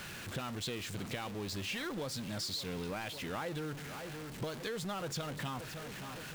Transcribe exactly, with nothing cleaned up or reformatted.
conversation for the Cowboys this year. Wasn't necessarily last year either, but there's not a ton of confidence.